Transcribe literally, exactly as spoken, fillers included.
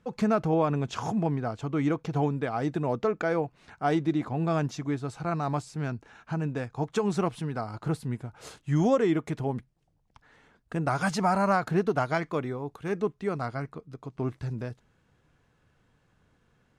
이렇게나 더워하는 건 처음 봅니다. 저도 이렇게 더운데 아이들은 어떨까요? 아이들이 건강한 지구에서 살아남았으면 하는데 걱정스럽습니다. 그렇습니까? 유월에 이렇게 더우면 그 나가지 말아라. 그래도 나갈 거리요. 그래도 뛰어나갈 거, 놀 텐데.